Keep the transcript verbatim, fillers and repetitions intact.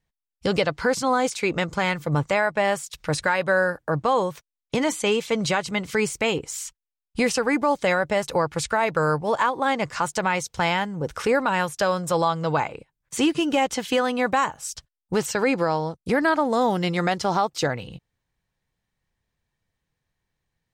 You'll get a personalized treatment plan from a therapist, prescriber, or both in a safe and judgment-free space. Your Cerebral therapist or prescriber will outline a customized plan with clear milestones along the way, so you can get to feeling your best. With Cerebral, you're not alone in your mental health journey.